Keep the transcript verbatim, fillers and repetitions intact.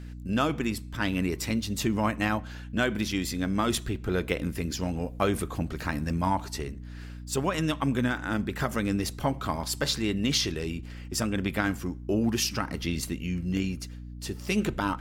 nobody's paying any attention to right now. Nobody's using, and most people are getting things wrong or overcomplicating their marketing. So what in the, I'm going to um, be covering in this podcast, especially initially, is I'm going to be going through all the strategies that you need to think about